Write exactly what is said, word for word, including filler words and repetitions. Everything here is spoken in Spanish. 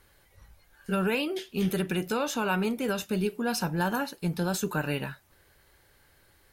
Lorraine interpretó solamente dos películas habladas en toda su carrera.